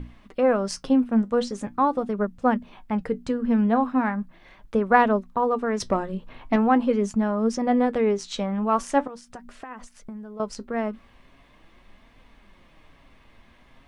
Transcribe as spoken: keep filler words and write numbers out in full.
Arrows came from the bushes, and although they were blunt and could do him no harm, they rattled all over his body, and one hit his nose and another his chin, while several stuck fast in the loaves of bread.